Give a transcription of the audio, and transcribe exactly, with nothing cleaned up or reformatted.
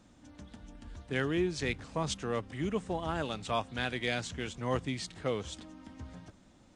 There is a cluster of beautiful islands off Madagascar's northeast coast.